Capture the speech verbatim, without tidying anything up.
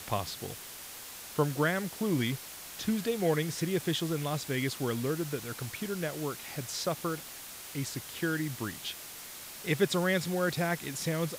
possible. From Graham Cluley, Tuesday morning, city officials in Las Vegas were alerted that their computer network had suffered a security breach. If it's a ransomware attack, it sounds